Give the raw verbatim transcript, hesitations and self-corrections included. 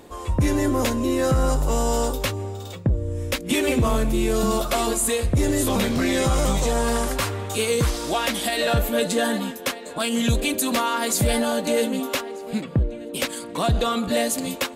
Give me money, oh, oh. Give me money, oh, oh. Say, give me money, oh, oh. Yeah, one hell of a journey. When you look into my eyes, fear not get me. Yeah, God don't bless me.